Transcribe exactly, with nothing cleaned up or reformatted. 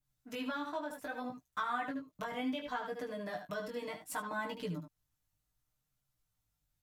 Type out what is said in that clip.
വിവാഹ വസ്ത്രവും ആടും വരന്റെ ഭാഗത്തു നിന്ന് വധുവിന് സമ്മാനിക്കുന്നു.